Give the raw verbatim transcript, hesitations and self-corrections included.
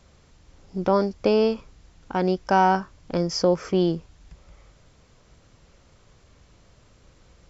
Daunte Anika and Sophie